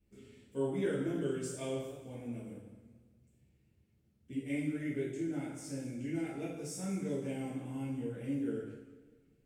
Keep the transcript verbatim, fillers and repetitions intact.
For we are members of one another. Be angry, but do not sin. Do not let the sun go down on your anger,